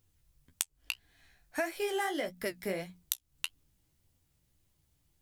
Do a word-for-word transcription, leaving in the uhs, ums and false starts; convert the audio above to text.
Xexi la le keke.